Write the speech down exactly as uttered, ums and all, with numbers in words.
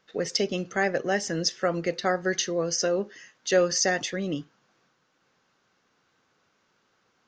was taking private lessons from guitar virtuoso Joe Satriani.